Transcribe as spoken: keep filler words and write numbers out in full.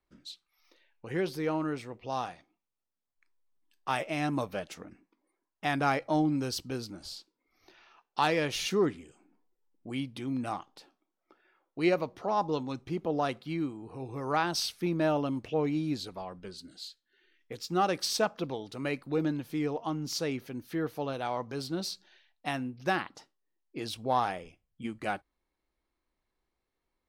Well, here's the owner's reply. I am a veteran, and I own this business. I assure you, we do not. We have a problem with people like you who harass female employees of our business. It's not acceptable to make women feel unsafe and fearful at our business, and that is why you got